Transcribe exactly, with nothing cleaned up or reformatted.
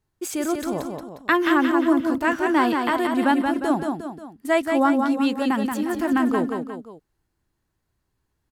एसेल'थ', आंहा गुबुन खोथा होनाय आरो बिबानफोर दं, जायखौ आं गिबि गोनांथि होथारनांगौ।